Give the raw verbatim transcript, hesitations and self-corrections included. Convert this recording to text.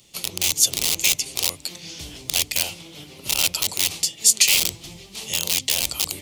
I mean, some innovative work like a, a concrete stream, yeah, with a concrete